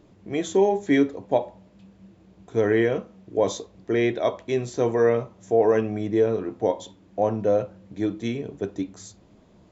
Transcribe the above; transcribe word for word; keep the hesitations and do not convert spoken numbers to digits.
Miso-filled pork kheer was played up in several foreign media reports on the guilty verdicts